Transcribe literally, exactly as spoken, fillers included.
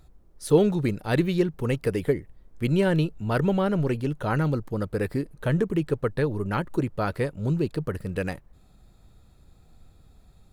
சோங்குவின் அறிவியல் புனைகதைகள் விஞ்ஞானி மர்மமான முறையில் காணாமல் போன பிறகு கண்டுபிடிக்கப்பட்ட ஒரு நாட்குறிப்பாக முன்வைக்கப்படுகின்றன.